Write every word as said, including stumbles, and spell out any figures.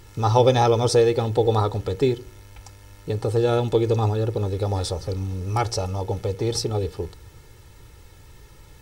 más jóvenes a lo mejor se dedican un poco más a competir, y entonces ya un poquito más mayores pues nos dedicamos a eso, a hacer marchas, no a competir, sino a disfrutar.